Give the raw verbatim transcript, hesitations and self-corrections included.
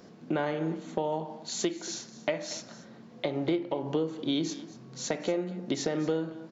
nine four six S and date of birth is second December